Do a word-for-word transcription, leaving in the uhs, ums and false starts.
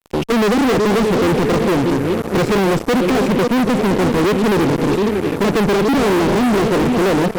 El modelo de arriba es setenta por ciento, presión atmosférica setecientos cincuenta y ocho milímetros, la temperatura en las ramblas de Barcelona